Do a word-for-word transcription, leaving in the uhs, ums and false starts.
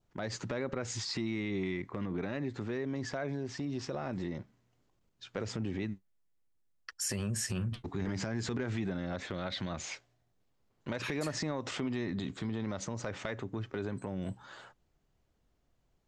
Mas tu pega pra assistir quando grande, tu vê mensagens assim de, sei lá, de superação de vida. Sim, sim. Mensagens sobre a vida, né? Acho, acho massa. Mas pegando assim outro filme de, de filme de animação, sci-fi, tu curte, por exemplo, um